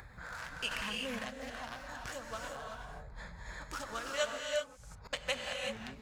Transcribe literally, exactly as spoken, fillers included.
อีกครั้งหนึ่งนะแม่คะเผื่อว่าเผื่อว่าเรื่องเรื่องเป็นแบบนี้